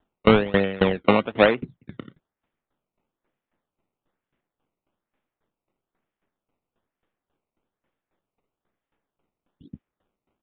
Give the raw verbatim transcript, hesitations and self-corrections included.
Eh, ¿Cómo te fue ahí?